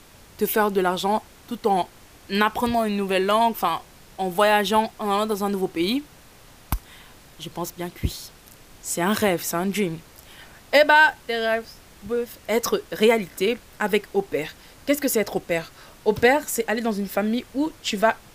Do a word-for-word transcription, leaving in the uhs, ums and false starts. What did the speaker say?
te faire de l'argent tout en apprenant une nouvelle langue, enfin, en voyageant, en allant dans un nouveau pays, je pense bien que oui. C'est un rêve, c'est un dream. Eh bah, les rêves peuvent être réalité avec au pair. Qu'est-ce que c'est être au pair? Au pair, c'est aller dans une famille où tu vas